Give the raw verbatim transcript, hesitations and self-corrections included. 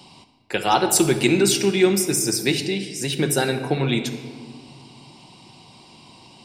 Gerade zu Beginn des Studiums ist es wichtig, sich mit seinen Kommilitonen